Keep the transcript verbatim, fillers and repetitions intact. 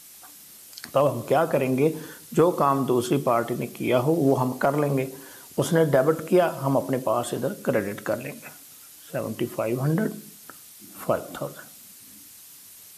तब हम क्या करेंगे, जो काम दूसरी पार्टी ने किया हो वो हम कर लेंगे। उसने डेबिट किया, हम अपने पास इधर क्रेडिट कर लेंगे। Seventy five hundred five thousand